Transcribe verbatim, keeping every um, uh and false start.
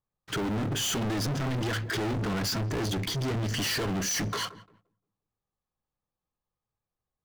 cétone sont des intermédiaires clés dans la synthèse de Kiliani-Fischer de sucre.